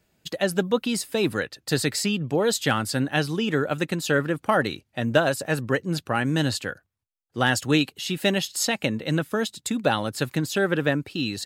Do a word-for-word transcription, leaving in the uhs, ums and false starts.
as the bookies' favorite to succeed Boris Johnson as leader of the Conservative Party and thus as Britain's Prime Minister. Last week, she finished second in the first two ballots of Conservative M Ps